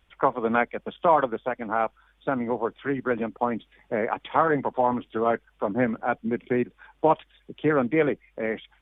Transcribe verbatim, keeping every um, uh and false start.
scruff of the neck at the start of the second half, sending over three brilliant points. Uh, a towering performance throughout from him at midfield. But Kieran Daly uh,